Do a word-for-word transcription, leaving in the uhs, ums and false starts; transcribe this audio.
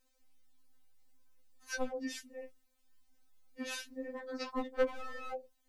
そうですね。ですね。